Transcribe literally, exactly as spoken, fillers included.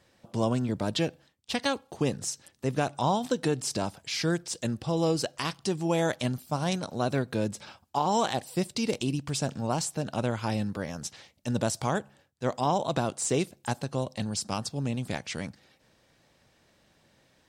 Blowing your budget? Check out Quince. They've got all the good stuff, shirts and polos, activewear, and fine leather goods, all at fifty to eighty percent less than other high-end brands. And the best part? They're all about safe, ethical, and responsible manufacturing.